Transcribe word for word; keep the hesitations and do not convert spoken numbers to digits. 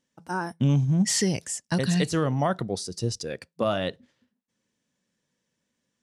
That mm-hmm. six. Okay. It's, it's a remarkable statistic, but